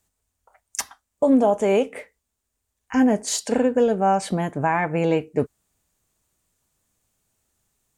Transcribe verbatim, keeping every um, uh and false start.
Omdat ik aan het struggelen was met waar wil ik de